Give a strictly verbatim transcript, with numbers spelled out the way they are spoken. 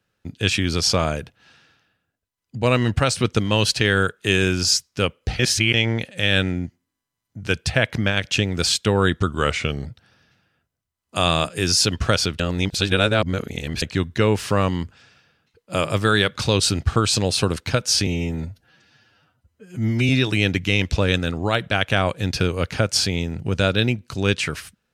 issues aside, what I'm impressed with the most here is the pacing and the tech matching the story progression uh, is impressive. Like you'll go from a, a very up close and personal sort of cutscene immediately into gameplay and then right back out into a cutscene without any glitch or